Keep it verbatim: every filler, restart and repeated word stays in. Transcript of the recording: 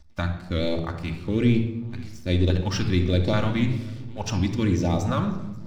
tak ak je chorý, tak sa ide dať ošetriť k lekárovi, o čom vytvorí záznam